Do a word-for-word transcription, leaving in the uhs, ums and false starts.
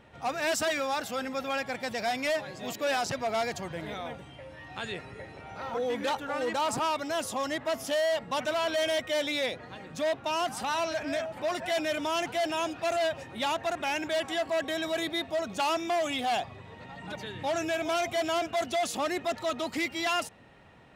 अब ऐसा ही व्यवहार सोनीपत वाले करके दिखाएंगे, उसको यहाँ से भगा के छोड़ेंगे। हाँ जी, हुड्डा साहब ने सोनीपत से बदला लेने के लिए जो पाँच साल पुल के निर्माण के नाम पर यहाँ पर बहन बेटियों को डिलीवरी भी पुल जाम में हुई है, पुल निर्माण के नाम पर जो सोनीपत को दुखी किया,